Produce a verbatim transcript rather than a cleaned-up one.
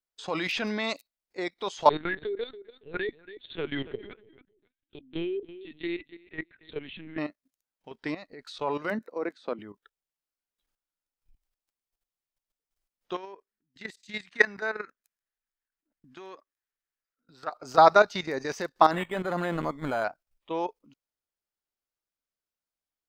Solution में एक तो सॉल्वेंट और एक सॉल्यूट, तो दो चीजें एक सॉल्यूशन में होती हैं, एक सॉल्वेंट और एक सॉल्यूट। तो जिस चीज के अंदर जो ज्यादा चीज है, जैसे पानी के अंदर हमने नमक मिलाया, तो